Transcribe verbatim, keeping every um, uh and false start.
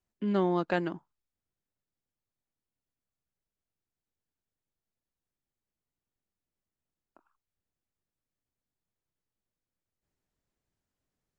No, acá no.